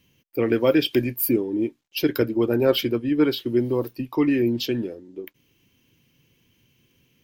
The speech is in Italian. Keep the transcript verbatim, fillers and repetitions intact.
Tra le varie spedizioni, cerca di guadagnarsi da vivere scrivendo articoli e insegnando.